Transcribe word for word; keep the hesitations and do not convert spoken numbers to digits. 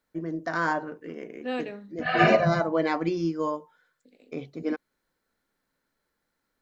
alimentar, eh, que Claro. les pudiera dar buen abrigo, este, que no